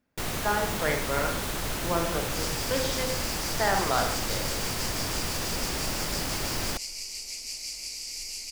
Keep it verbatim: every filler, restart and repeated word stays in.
Skyscraper was a suspicious STEM landscape.